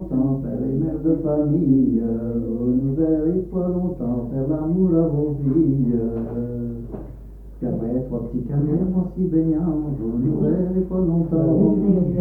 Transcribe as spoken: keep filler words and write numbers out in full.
Longtemps père et mère de famille, renouvelle et pas longtemps faire l'amour à vos filles. Qu'après trois petits canets, moi si baignant, renouvelle et pas longtemps.